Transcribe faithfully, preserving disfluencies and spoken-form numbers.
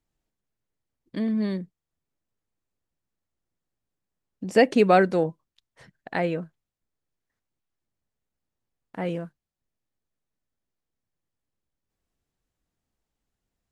امم. ذكي برضو. ايوه. ايوه.